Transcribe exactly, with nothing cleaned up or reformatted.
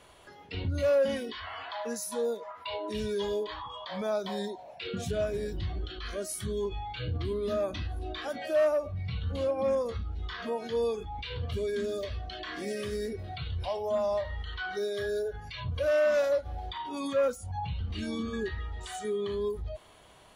لا إسرائيل ماضي شاهد رسول الله حتى وعود مغور كويا حوالي بس يوسف